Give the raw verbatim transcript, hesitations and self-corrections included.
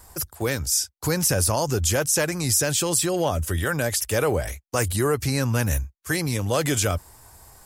with Quince. Quince has all the jet-setting essentials you'll want for your next getaway, like European linen, premium luggage up.